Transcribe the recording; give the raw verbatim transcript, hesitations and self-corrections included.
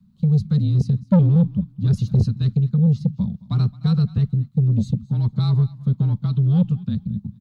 que uma experiência piloto de assistência técnica municipal. Para cada técnico que o município colocava, foi colocado um outro técnico.